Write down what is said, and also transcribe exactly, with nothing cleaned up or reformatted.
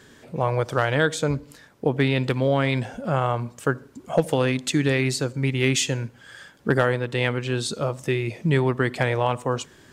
along with Ryan Erickson, will be in Des Moines um, for hopefully two days of mediation regarding the damages of the new Woodbury County law enforcement.